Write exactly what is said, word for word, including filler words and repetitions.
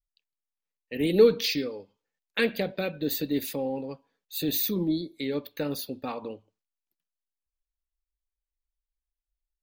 Rinuccio, incapable de se défendre, se soumit et obtint son pardon.